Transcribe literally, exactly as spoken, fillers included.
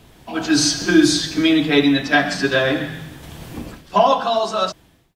which is who's communicating the text today, Paul calls us